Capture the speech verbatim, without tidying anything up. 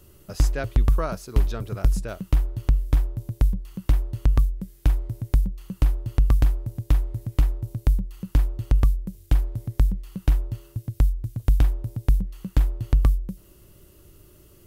a step you press, it'll jump to that step.